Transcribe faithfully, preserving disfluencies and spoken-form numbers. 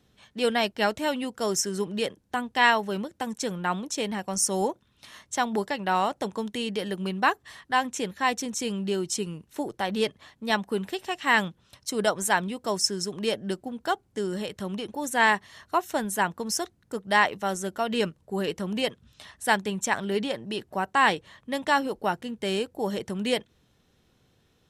Điều này kéo theo nhu cầu sử dụng điện tăng cao với mức tăng trưởng nóng trên hai con số. Trong bối cảnh đó, Tổng công ty Điện lực miền Bắc đang triển khai chương trình điều chỉnh phụ tải điện nhằm khuyến khích khách hàng chủ động giảm nhu cầu sử dụng điện được cung cấp từ hệ thống điện quốc gia, góp phần giảm công suất cực đại vào giờ cao điểm của hệ thống điện, giảm tình trạng lưới điện bị quá tải, nâng cao hiệu quả kinh tế của hệ thống điện.